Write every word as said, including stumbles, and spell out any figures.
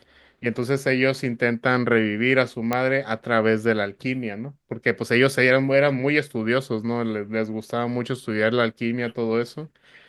Y entonces ellos intentan revivir a su madre a través de la alquimia, ¿no? Porque pues ellos eran, eran muy estudiosos, ¿no? Les, les gustaba mucho estudiar la alquimia, todo eso.